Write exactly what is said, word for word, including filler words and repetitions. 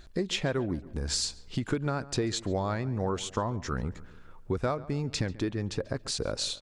H had a weakness. He could not taste wine nor strong drink without being tempted into excess.